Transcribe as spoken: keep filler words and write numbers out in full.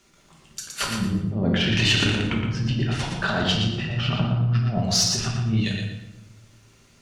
Hm, aber geschichtliche Bedeutungen sind die erfolgreichen militärischen Engagements der Familie.